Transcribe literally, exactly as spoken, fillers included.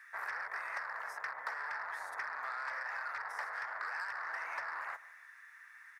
There is a ghost in my house rattling.